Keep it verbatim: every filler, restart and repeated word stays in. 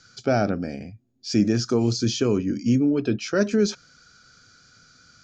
Spider-Man. See, this goes to show you, even with the treacherous